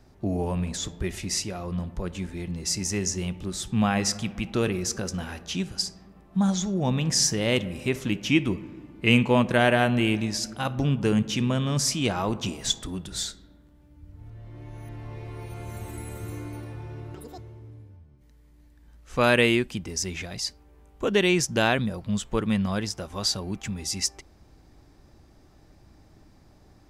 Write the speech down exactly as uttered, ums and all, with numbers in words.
O homem superficial não pode ver nesses exemplos mais que pitorescas narrativas, mas o homem sério e refletido encontrará neles abundante manancial de estudos. Farei o que desejais. Podereis dar-me alguns pormenores da vossa última existência.